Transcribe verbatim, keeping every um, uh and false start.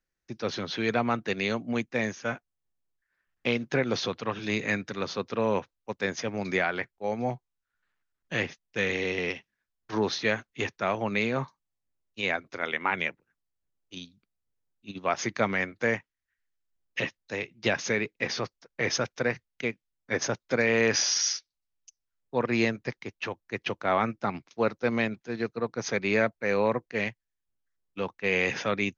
situación se hubiera mantenido muy tensa entre los otros, li- entre los otros potencias mundiales como este, Rusia y Estados Unidos y entre Alemania, pues. Y, y básicamente este, ya ser esos, esas tres que, esas tres corrientes que, cho- que chocaban tan fuertemente, yo creo que sería peor que lo que es ahorita